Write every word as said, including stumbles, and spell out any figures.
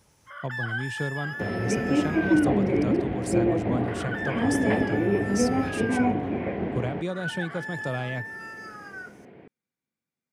Abban a műsorban természetesen a porszabadig tartó országos bajnokság tapasztalatairól lesz szó elsősorban. Korábbi adásainkat megtalálják